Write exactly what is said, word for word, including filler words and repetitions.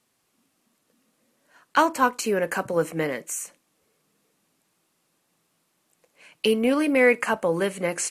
I'll talk to you in a couple of minutes. A newly married couple live next